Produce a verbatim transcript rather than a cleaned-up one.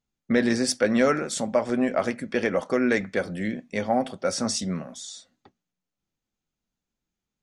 Mais les Espagnols sont parvenus à récupérer leurs collègues perdus et rentrent à Saint-Simmons.